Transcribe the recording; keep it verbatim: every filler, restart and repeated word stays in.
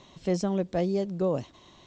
faisant le paillet de Goa.